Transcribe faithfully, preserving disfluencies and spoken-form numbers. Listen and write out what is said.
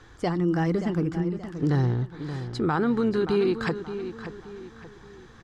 않은가 이런 생각이 듭니다. 네. 네. 지금 많은 분들이 가,